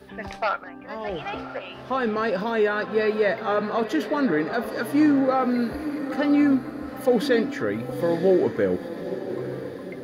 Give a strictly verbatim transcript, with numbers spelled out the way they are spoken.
Department. Can I take your name, please? Hi, mate. Hi. Uh, yeah, yeah. Um, I was just wondering, have, have you um, can you false entry for a water bill?